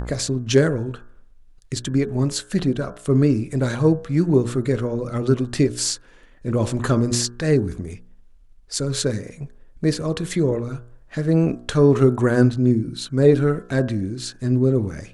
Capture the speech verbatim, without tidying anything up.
Castle Gerald is to be at once fitted up for me, and I hope you will forget all our little tiffs and often come and stay with me." So saying, Miss Altifiorla, having told her grand news, made her adieus and went away.